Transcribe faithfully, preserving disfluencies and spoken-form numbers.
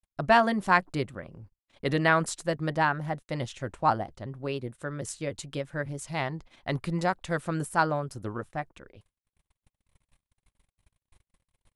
A bell in fact did ring. It announced that Madame had finished her toilette and waited for Monsieur to give her his hand and conduct her from the salon to the refectory.